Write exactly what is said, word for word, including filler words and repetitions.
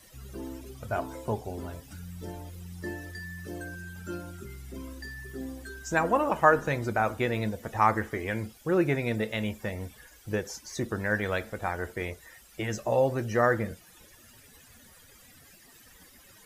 about focal length. So now one of the hard things about getting into photography, and really getting into anything that's super nerdy like photography, is all the jargon.